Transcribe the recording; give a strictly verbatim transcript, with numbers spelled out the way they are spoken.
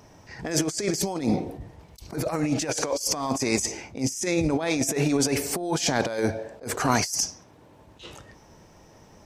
And as we'll see this morning, we've only just got started in seeing the ways that he was a foreshadow of Christ.